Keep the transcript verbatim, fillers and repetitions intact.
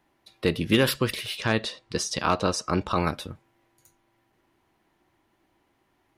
der die Widersprüchlichkeit des Theaters anprangerte.